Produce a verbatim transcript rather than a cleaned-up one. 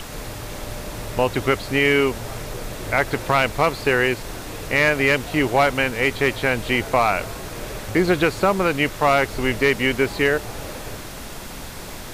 Multi-Equip's new Active Prime Pump Series, and the M Q Whiteman H H N G five. These are just some of the new products that we've debuted this year.